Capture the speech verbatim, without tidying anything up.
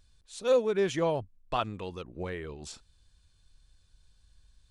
So it is your bundle that wails.